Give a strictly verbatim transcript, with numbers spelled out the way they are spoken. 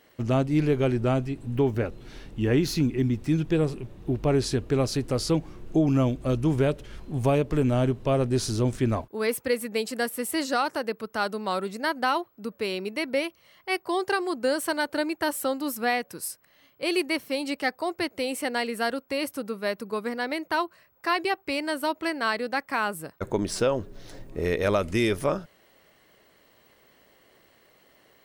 e ilegalidade do veto. E aí sim, emitindo pela, o parecer pela aceitação ou não a do veto, vai a plenário para a decisão final. O ex-presidente da C C J, deputado Mauro de Nadal, do P M D B, é contra a mudança na tramitação dos vetos. Ele defende que a competência em analisar o texto do veto governamental cabe apenas ao plenário da Casa. A comissão, ela deva